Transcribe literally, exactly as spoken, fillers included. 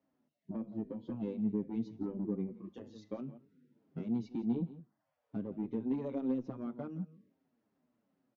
empat tujuh nol ya, ini B P sebelum dikurangi project diskon. Nah ini segini ada beda, nanti kita akan lihat samakan